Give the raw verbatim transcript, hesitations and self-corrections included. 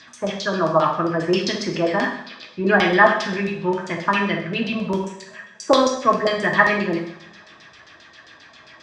section of our conversation together. You know, I love to read books. I find that reading books solves problems that haven't even